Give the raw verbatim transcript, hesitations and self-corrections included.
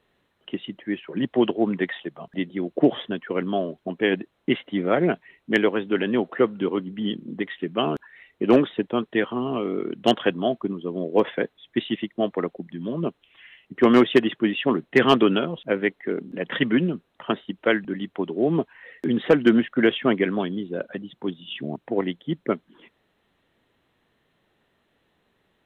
qui est situé sur l'hippodrome d'Aix-les-Bains, dédié aux courses naturellement en période estivale, mais le reste de l'année au club de rugby d'Aix-les-Bains. Et donc c'est un terrain euh, d'entraînement que nous avons refait spécifiquement pour la Coupe du Monde. Et puis on met aussi à disposition le terrain d'honneur avec euh, la tribune principale de l'hippodrome. Une salle de musculation également est mise à, à disposition pour l'équipe.